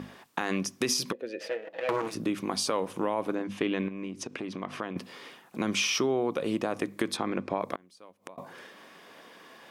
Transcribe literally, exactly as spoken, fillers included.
And this is because it's something I wanted to do for myself rather than feeling the need to please my friend. And I'm sure that he'd had a good time in the park by himself, but